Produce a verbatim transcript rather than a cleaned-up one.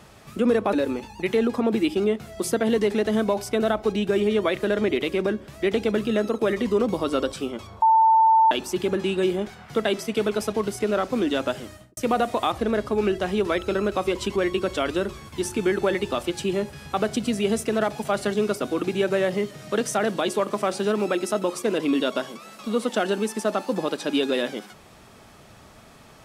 जो मेरे पास कलर में। डिटेल लुक हम अभी देखेंगे, उससे पहले देख लेते हैं बॉक्स के अंदर आपको दी गई है ये व्हाइट कलर में डेटा केबल। डेटा केबल की लेंथ और क्वालिटी दोनों बहुत ज़्यादा अच्छी हैं। टाइप सी केबल दी गई है, तो टाइप सी केबल का सपोर्ट इसके अंदर आपको मिल जाता है। इसके बाद आपको आखिर में रखा हुआ मिलता है ये व्हाइट कलर में काफी अच्छी क्वालिटी का चार्जर, जिसकी बिल्ड क्वालिटी काफी अच्छी है। अब अच्छी चीज ये है इसके अंदर आपको फास्ट चार्जिंग का सपोर्ट भी दिया गया है और एक साढ़े बाईस वाट का फास्ट चार्जर मोबाइल के साथ बॉक्स के अंदर ही मिल जाता है। तो दोस्तों चार्जर भी इसके साथ आपको बहुत अच्छा दिया गया है।